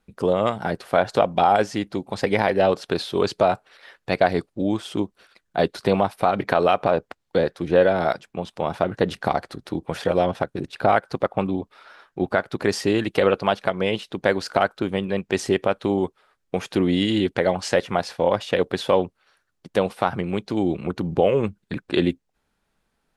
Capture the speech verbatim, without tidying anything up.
clã, aí tu faz tua base, tu consegue raidar outras pessoas pra pegar recurso, aí tu tem uma fábrica lá para tu gera, tipo, vamos supor, uma fábrica de cacto, tu constrói lá uma fábrica de cacto pra quando o cacto crescer, ele quebra automaticamente, tu pega os cactos e vende no N P C pra tu construir, pegar um set mais forte, aí o pessoal que tem um farm muito muito bom, ele, ele